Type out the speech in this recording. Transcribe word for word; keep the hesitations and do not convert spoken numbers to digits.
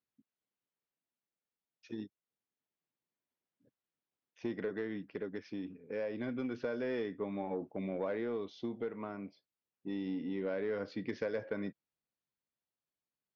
Sí, sí, creo que creo que sí. Eh, ahí no es donde sale como, como varios Supermans y, y varios así que sale hasta ni